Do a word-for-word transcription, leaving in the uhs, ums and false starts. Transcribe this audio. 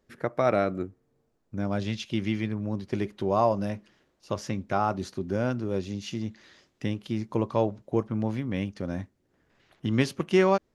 ficar parado. Não, a gente que vive no mundo intelectual, né? Só sentado, estudando, a gente tem que colocar o corpo em movimento, né? E mesmo porque eu